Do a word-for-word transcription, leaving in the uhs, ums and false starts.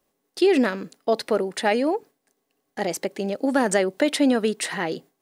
Tiež nám odporúčajú, respektíve uvádzajú pečeňový čaj.